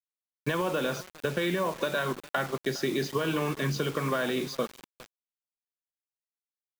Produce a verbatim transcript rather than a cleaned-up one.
Nevertheless, the failure of that advocacy is well known in Silicon Valley circles.